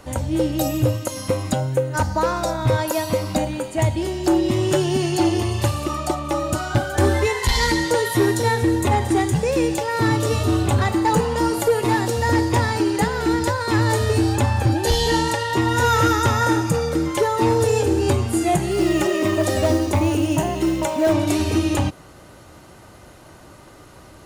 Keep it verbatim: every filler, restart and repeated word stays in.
Apa yang terjadi? Mungkin aku sudah tak cantik lagi, atau kau sudah tak gairah lagi, hingga kau ingin cari pengganti yang